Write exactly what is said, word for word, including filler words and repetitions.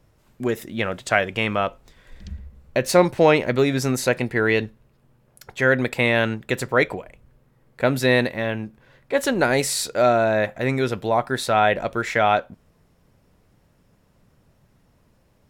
with, you know, to tie the game up. At some point, I believe it was in the second period, Jared McCann gets a breakaway. Comes in and gets a nice, uh, I think it was a blocker side upper shot.